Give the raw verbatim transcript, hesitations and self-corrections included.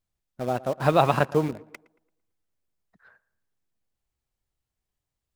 هبعت- هبقى ابعتهم لك.